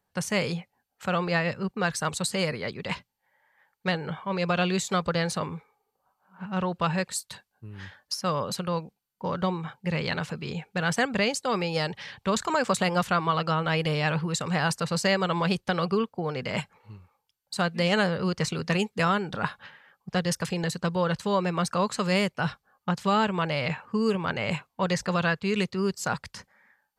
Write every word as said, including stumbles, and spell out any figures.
sig. För om jag är uppmärksam så ser jag ju det. Men om jag bara lyssnar på den som ropar högst mm. så, så då går de grejerna förbi. Men sen brainstorming igen, då ska man ju få slänga fram alla galna idéer och hur som helst. Och så ser man om man hittar någon guldkorn i det. Mm. Så att det ena utesluter inte det andra. Utan det ska finnas utav båda två. Men man ska också veta att var man är, hur man är. Och det ska vara tydligt utsagt.